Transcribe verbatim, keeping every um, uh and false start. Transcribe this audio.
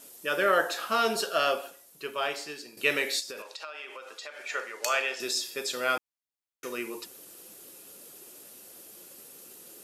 Now there are tons of devices and gimmicks that will tell you what the temperature of your wine is. This fits around. Will